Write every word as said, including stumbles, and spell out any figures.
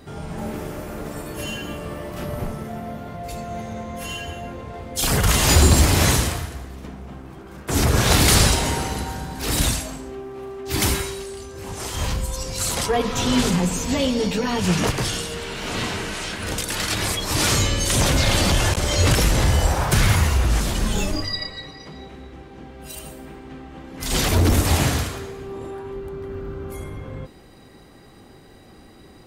Red team has slain the dragon.